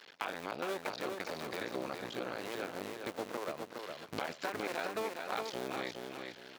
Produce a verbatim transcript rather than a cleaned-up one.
además de educación, que se mantiene como una función allí, algún tipo de programa, va a estar mirando, asume,